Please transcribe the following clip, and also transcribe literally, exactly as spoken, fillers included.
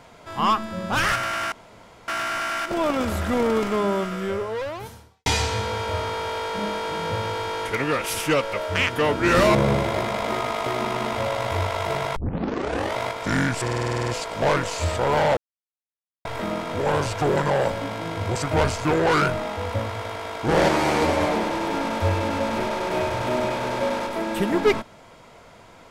Huh? Ah! What is going on here? Can I gotta shut the fuck up here? Jesus Christ, shut up! What is going on? What's you guys doing? Can you be